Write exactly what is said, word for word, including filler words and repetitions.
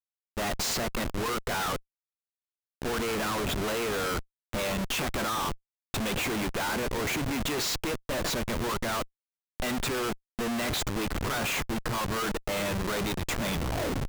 that second workout forty-eight hours later and check it off to make sure you got it? Or should you just skip that second workout, enter the next week fresh, recovered, and ready to train?